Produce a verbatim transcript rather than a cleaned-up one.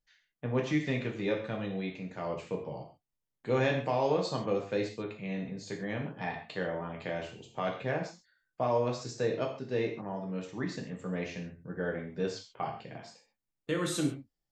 and what you think of the upcoming week in college football. Go ahead and follow us on both Facebook and Instagram at Carolina Casuals Podcast. Follow us to stay up to date on all the most recent information regarding this podcast. There were some